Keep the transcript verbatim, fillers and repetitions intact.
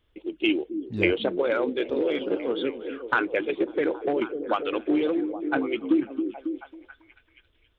ejecutivo. Yeah. Ellos se apoderaron de todo eso. Entonces, ante el desespero, hoy, cuando no pudieron admitir